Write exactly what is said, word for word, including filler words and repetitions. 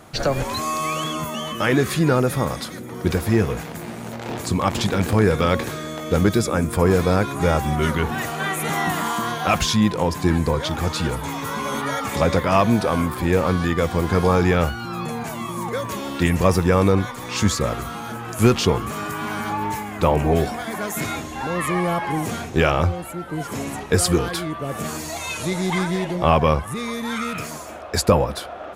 Eine finale Fahrt mit der Fähre. Zum Abschied ein Feuerwerk, damit es ein Feuerwerk werden möge. Abschied aus dem deutschen Quartier. Freitagabend am Fähranleger von Cabralha. Den Brasilianern Tschüss sagen. Wird schon. Daumen hoch. Ja, es wird. Aber es dauert.